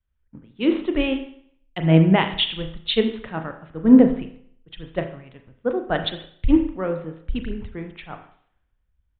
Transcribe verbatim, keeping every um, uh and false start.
They used to be, and they matched with the chintz cover of the window seat, which was decorated with little bunches of pink roses peeping through trellis.